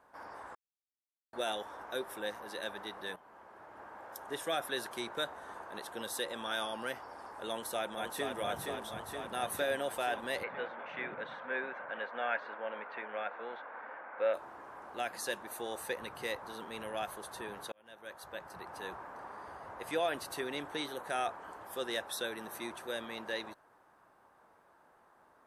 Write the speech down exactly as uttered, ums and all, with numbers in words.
well, hopefully, as it ever did do. This rifle is a keeper, and it's going to sit in my armoury alongside my tuned rifles. Now, fair enough, I admit it doesn't shoot as smooth and as nice as one of my tuned rifles, but like I said before, fitting a kit doesn't mean a rifle's tuned, so I never expected it to. If you are into tuning, please look out for the episode in the future where me and Davey